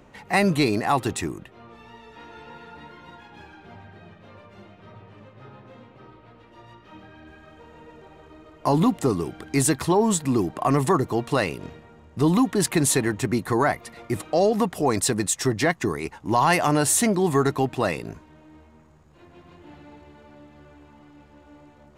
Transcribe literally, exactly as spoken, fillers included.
and gain altitude. A loop-the-loop is a closed loop on a vertical plane. The loop is considered to be correct if all the points of its trajectory lie on a single vertical plane.